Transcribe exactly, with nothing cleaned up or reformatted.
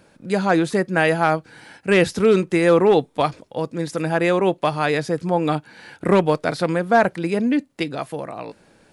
Jag har ju sett när jag har rest runt i Europa, åtminstone här i Europa har jag sett många robotar som är verkligen nyttiga för alla.